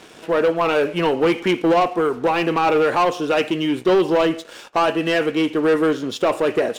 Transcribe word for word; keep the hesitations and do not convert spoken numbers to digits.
where I don't want to, you know, wake people up or blind them out of their houses, I can use those lights uh, to navigate the rivers and stuff like that.